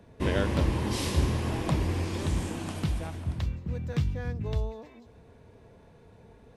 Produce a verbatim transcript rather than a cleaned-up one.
America. With a Kango.